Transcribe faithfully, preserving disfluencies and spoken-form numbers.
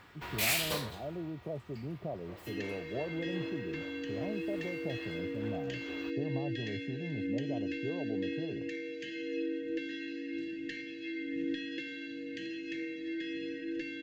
Toronto and highly requested new colors for their award-winning seating, Toronto set their customers in mind. Their modular seating is made out of durable materials.